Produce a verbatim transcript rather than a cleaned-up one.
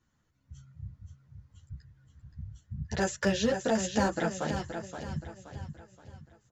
Расскажи про Ставрополь.